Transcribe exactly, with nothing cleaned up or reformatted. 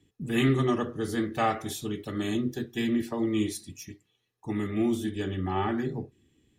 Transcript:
Vengono rappresentati solitamente temi faunistici, come musi di animali